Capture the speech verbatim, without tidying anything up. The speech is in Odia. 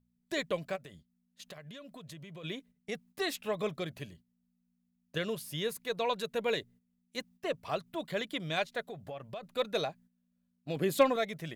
ଏତେ ଟଙ୍କା ଦେଇ ଷ୍ଟାଡିୟମକୁ ଯିବି ବୋଲି ଏତେ ଷ୍ଟ୍ରଗଲ୍ କରିଥିଲି, ତେଣୁ ସି.ଏସ୍.କେ. ଦଳ ଯେତେବେଳେ ଏତେ ଫାଲ୍‌ତୁ ଖେଳିକି ମ୍ୟାଚ୍‌ଟାକୁ ବରବାଦ କରିଦେଲା, ମୁଁ ଭୀଷଣ ରାଗିଥିଲି ।